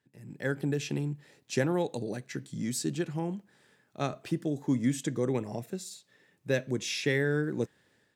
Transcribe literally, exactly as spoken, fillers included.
and air conditioning, general electric usage at home. Uh, people who used to go to an office that would share